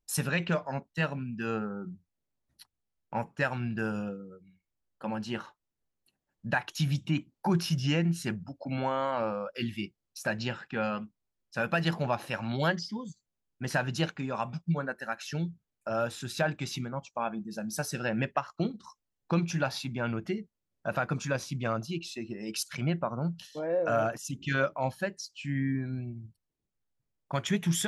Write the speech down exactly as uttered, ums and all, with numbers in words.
C'est vrai qu'en termes de, en termes de, comment dire, d'activité quotidienne, c'est beaucoup moins euh, élevé. C'est-à-dire que ça ne veut pas dire qu'on va faire moins de choses, mais ça veut dire qu'il y aura beaucoup moins d'interactions euh, sociales que si maintenant tu pars avec des amis. Ça, c'est vrai. Mais par contre, comme tu l'as si bien noté, enfin, comme tu l'as si bien dit, ex- exprimé, pardon, Ouais, ouais. euh, c'est que, en fait, tu, quand tu es tout seul,